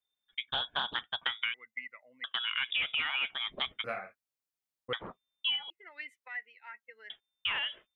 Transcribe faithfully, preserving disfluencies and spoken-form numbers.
would be the only that. You can always buy the Oculus